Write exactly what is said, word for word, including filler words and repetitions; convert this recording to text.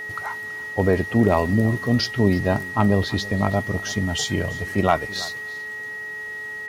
Obertura al mur construïda amb el sistema d'aproximació de filades.